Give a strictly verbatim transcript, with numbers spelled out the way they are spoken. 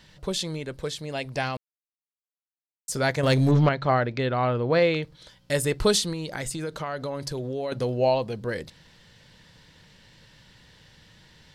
pushing me to push me like down so that I can like move my car to get it out of the way. As they push me, I see the car going toward the wall of the bridge.